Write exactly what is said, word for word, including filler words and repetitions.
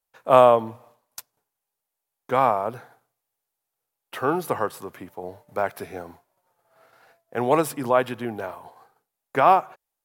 Um, God turns the hearts of the people back to him. And what does Elijah do now? God,